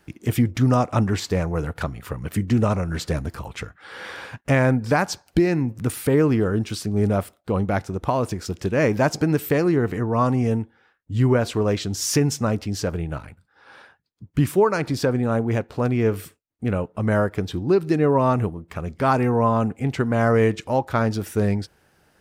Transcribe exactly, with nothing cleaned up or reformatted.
if you do not understand where they're coming from, if you do not understand the culture. And that's been the failure, interestingly enough, going back to the politics of today, that's been the failure of Iranian U S relations since nineteen seventy-nine. Before nineteen seventy-nine, we had plenty of, you know, Americans who lived in Iran, who kind of got Iran, intermarriage, all kinds of things.